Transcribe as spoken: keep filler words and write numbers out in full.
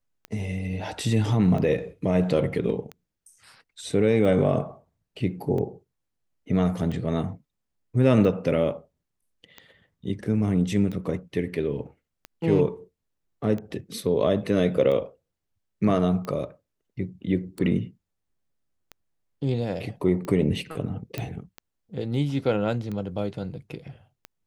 えー、はちじはんまでバイトあるけど、それ以外は結構今な感じかな。普段だったら行く前にジムとか行ってるけど、今日うん。空いて、そう、空いてないから、まあなんかゆ、ゆっくり、いいね。結構ゆっくりの日かな、みたいな。え、にじから何時までバイトなんだっけ？